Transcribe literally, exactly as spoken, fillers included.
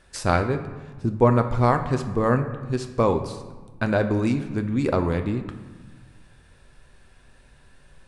decided that Bonaparte has burned his boats, and I believe that we are ready